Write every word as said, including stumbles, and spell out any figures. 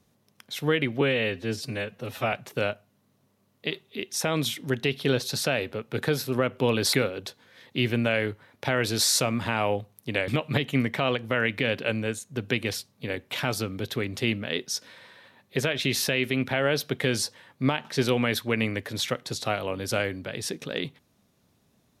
It's really weird, isn't it? The fact that it, it sounds ridiculous to say, but because the Red Bull is good, even though Perez is somehow, you know, not making the car look very good, and there's the biggest, you know, chasm between teammates, is actually saving Perez because Max is almost winning the Constructors' title on his own, basically.